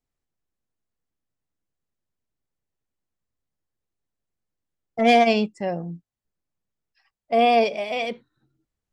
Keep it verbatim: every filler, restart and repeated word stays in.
É, então. É, é,